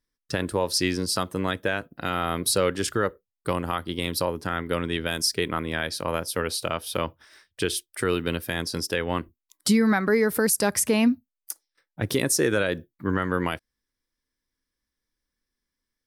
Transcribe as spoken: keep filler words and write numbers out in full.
ten, twelve seasons, something like that. Um, so just grew up going to hockey games all the time, going to the events, skating on the ice, all that sort of stuff. So just truly been a fan since day one. Do you remember your first Ducks game? I can't say that I remember my